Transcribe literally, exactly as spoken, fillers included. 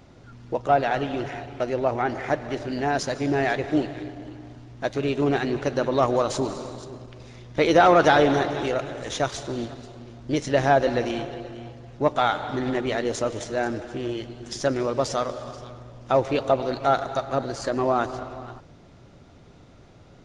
وقال علي رضي الله عنه: حدث الناس بما يعرفون، أتريدون أن يكذب الله ورسوله؟ فإذا أورد علينا شخص مثل هذا الذي وقع من النبي عليه الصلاة والسلام في السمع والبصر أو في قبض قبض السماوات